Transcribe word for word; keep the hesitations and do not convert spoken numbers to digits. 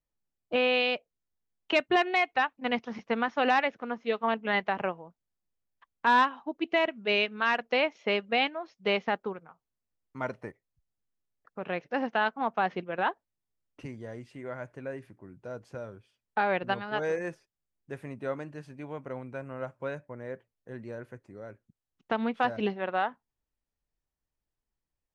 Eh, ¿Qué planeta de nuestro sistema solar es conocido como el planeta rojo? A, Júpiter, B, Marte, C, Venus, D, Saturno. Marte. Correcto, eso estaba como fácil, ¿verdad? Sí, ya ahí sí bajaste la dificultad, ¿sabes? A ver, dame No una tú. puedes, definitivamente ese tipo de preguntas no las puedes poner el día del festival. Están muy O sea, fáciles, ¿verdad?